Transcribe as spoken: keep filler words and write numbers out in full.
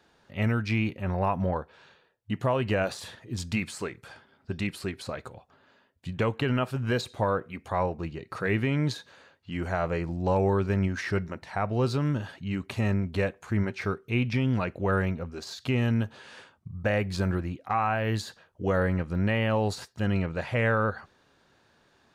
energy, and a lot more. You probably guessed it's deep sleep, the deep sleep cycle. If you don't get enough of this part, you probably get cravings. You have a lower than you should metabolism. You can get premature aging, like wearing of the skin, bags under the eyes, wearing of the nails, thinning of the hair.